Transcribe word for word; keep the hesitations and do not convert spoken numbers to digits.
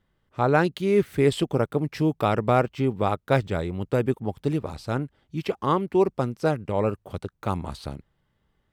حالانٛکہِ فیسک رقم چھُ کارٕبارچہِ واقعہٕ جایہِ مُطٲبِق مُختٔلِف آسان، یہِ چھُ عام طور پنژَہ ڈالر کھۄتہٕ کم آسان۔